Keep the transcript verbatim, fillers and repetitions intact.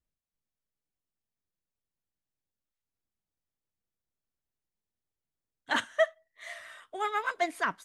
อ้วนว่ามันเป็นศัพท์